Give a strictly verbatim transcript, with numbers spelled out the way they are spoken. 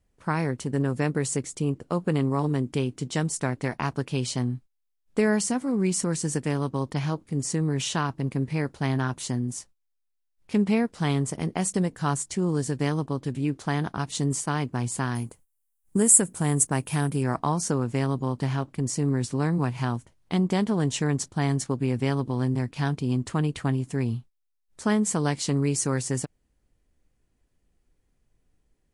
prior to the November sixteenth open enrollment date to jumpstart their application. There are several resources available to help consumers shop and compare plan options. Compare Plans and Estimate Cost tool is available to view plan options side by side. Lists of plans by county are also available to help consumers learn what health and dental insurance plans will be available in their county in twenty twenty-three. Plan selection resources